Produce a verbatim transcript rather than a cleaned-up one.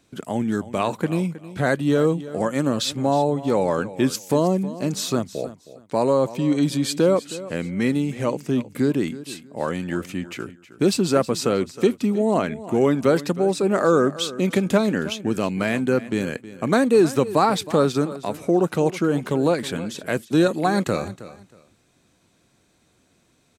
On your balcony, patio, or in a small yard is fun and simple. Follow a few easy steps, and many healthy good eats are in your future. This is episode fifty-one, Growing Vegetables and Herbs in Containers with Amanda Bennett. Amanda is the Vice President of Horticulture and Collections at The Atlanta.